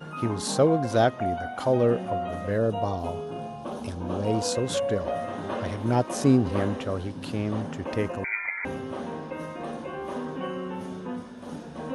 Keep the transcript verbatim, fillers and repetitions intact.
He was so exactly the color of the bare bough and lay so still. I had not seen him till he came to take a